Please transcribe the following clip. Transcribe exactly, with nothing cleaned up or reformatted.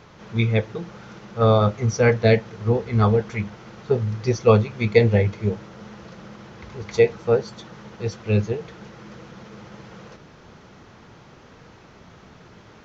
we have to uh, insert that row in our tree. So this logic we can write here. Let's check first is present.